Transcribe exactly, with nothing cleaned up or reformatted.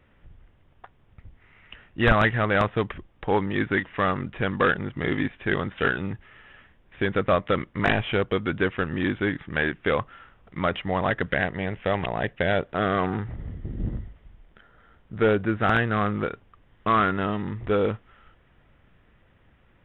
Yeah, I like how they also p pulled music from Tim Burton's movies too in certain scenes. I thought the mashup of the different musics made it feel much more like a Batman film. I like that. Um, the design on the on um, the